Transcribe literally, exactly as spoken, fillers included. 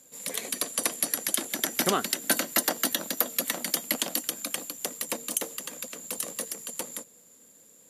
Come on.